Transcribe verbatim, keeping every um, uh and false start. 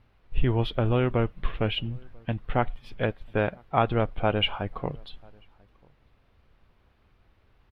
He was a lawyer by profession and practiced at the Andhra Pradesh High Court.